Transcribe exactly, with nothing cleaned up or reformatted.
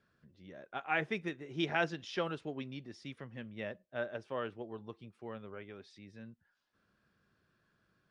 Yet. I I think that he hasn't shown us what we need to see from him yet, uh, as far as what we're looking for in the regular season.